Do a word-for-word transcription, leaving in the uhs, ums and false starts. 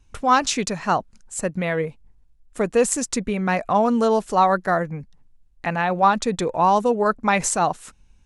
want you to help," said Mary, "for this is to be my own little flower garden, and I want to do all the work myself.